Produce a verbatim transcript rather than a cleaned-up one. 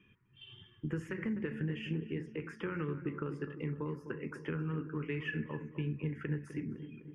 The second definition is external because it involves the external relation of being infinitesimal.